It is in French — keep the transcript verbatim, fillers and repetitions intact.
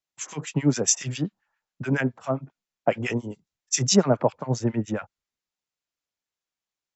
Fox News a sévi, Donald Trump a gagné. C'est dire l'importance des médias.